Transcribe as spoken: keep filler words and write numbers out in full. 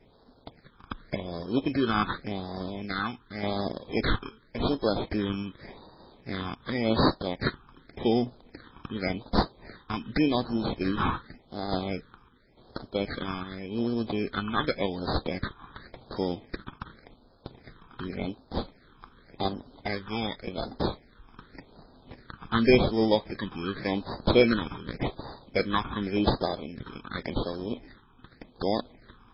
Uh, you can do that uh, now. Uh, it's as simple as doing uh, ios.pull event. Um, do not use these, uh, but uh, you will do another os.pull event and a raw event. And this will lock the computer from terminating it, but not from restarting it. I can show you. Go on.